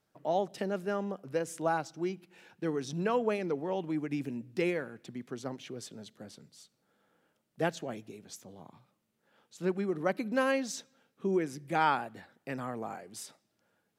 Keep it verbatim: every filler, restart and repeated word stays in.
all ten of them this last week. There was no way in the world we would even dare to be presumptuous in his presence. That's why he gave us the law, so that we would recognize who is God in our lives